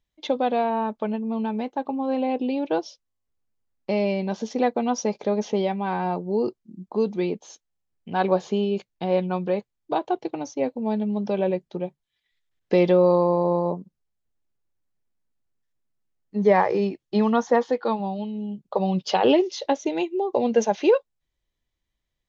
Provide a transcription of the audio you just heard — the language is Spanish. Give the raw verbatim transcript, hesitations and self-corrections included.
hecho para ponerme una meta como de leer libros. Eh, no sé si la conoces, creo que se llama Wood- Goodreads, algo así. eh, El nombre es bastante conocida como en el mundo de la lectura. Pero ya, y, y uno se hace como un, como un challenge a sí mismo, como un desafío.